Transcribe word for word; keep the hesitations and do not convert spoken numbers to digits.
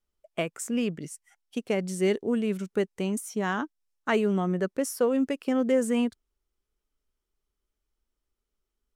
ex libris, que quer dizer o livro pertence a, aí o nome da pessoa e um pequeno desenho